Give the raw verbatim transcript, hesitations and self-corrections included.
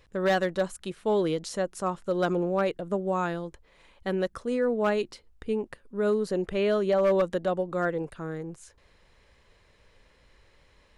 The rather dusky foliage sets off the lemon white of the wild, and the clear white, pink, rose, and pale yellow of the double garden kinds.